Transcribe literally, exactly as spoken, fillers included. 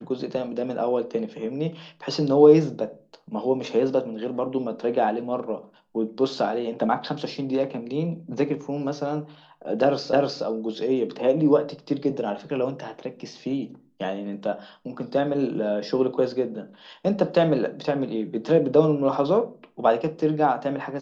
الجزء ده ده من الاول تاني، فاهمني؟ بحيث ان هو يثبت. ما هو مش هيثبت من غير برضو ما تراجع عليه مره وتبص عليه. انت معاك خمسة وعشرين دقيقه كاملين تذاكر فيهم مثلا درس درس او جزئيه، بتهيألي وقت كتير جدا على فكره لو انت هتركز فيه. يعني انت ممكن تعمل آه، شغل كويس جدا. انت بتعمل بتعمل ايه؟ بتر- بتدون الملاحظات وبعد كده ترجع تعمل حاجه